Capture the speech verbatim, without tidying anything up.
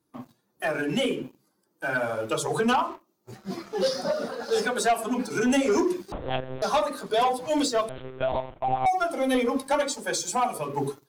En René, uh, dat is ook een naam. Dus ik heb mezelf genoemd René Roep. Dan had ik gebeld om mezelf. Met René Roep kan ik Sylvester Zwaneveld boeken.